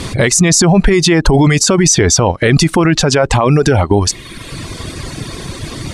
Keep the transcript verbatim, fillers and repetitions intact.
엑스니에스 홈페이지의 도구 및 서비스에서 엠티 포를 찾아 다운로드하고